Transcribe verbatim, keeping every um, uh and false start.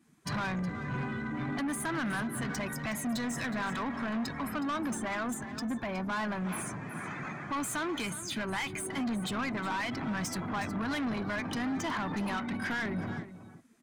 Home. In the summer months, it takes passengers around Auckland or for longer sails to the Bay of Islands. While some guests relax and enjoy the ride, most are quite willingly roped in to helping out the crew.